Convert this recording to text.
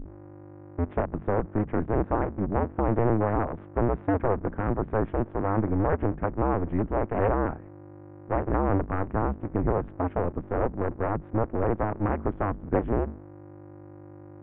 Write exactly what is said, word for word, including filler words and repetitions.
Each episode features insight you won't find anywhere else from the center of the conversation surrounding emerging technologies like A I. Right now on the podcast, you can hear a special episode where Brad Smith lays out Microsoft's vision